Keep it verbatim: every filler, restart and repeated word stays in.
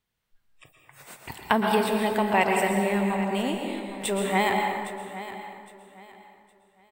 अब ये जो है कंपैरिजन में हम अपने जो है